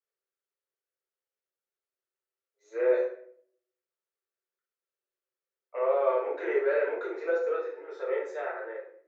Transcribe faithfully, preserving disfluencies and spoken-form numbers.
ازاي؟ اه، ممكن يبقى ممكن في ناس دلوقتي اتنين وسبعين ساعة هناك.